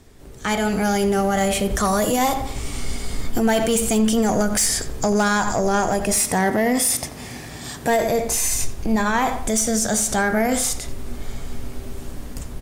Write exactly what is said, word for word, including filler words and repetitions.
I don't really know what I should call it yet. You might be thinking it looks a lot, a lot like a starburst, but it's not. This is a starburst.